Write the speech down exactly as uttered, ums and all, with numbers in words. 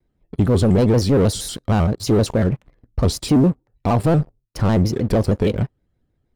equals omega zero, uh, zero squared plus two alpha times delta theta.